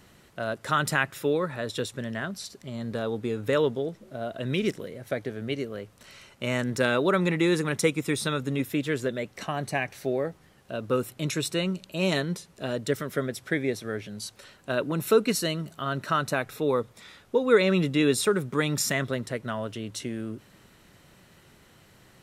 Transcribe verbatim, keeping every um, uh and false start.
Uh, Contact four has just been announced and uh, will be available uh, immediately, effective immediately. And uh, what I'm going to do is I'm going to take you through some of the new features that make Contact four uh, both interesting and uh, different from its previous versions. Uh, when focusing on Contact four, what we're aiming to do is sort of bring sampling technology to